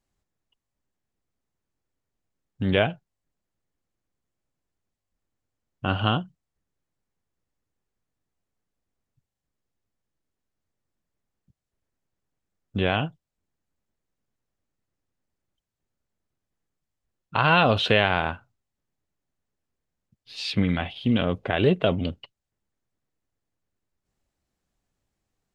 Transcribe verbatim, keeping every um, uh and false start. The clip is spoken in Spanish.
¿Ya? Ajá. ¿Ya? Ah, o sea, s- me imagino, caleta, po.